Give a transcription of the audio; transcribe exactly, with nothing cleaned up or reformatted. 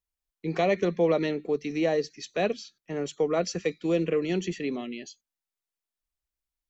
Encara que el poblament quotidià és dispers, en els poblats s'efectuen reunions i cerimònies.